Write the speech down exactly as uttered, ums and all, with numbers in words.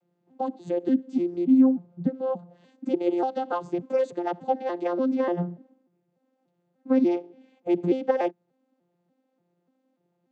C'est de dix millions de morts. dix millions de morts, c'est plus que la Première Guerre mondiale. Voyez, et puis, ben,